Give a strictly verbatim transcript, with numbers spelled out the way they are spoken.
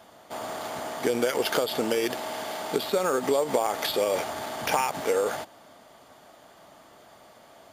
Again, that was custom made. The center glove box uh, top there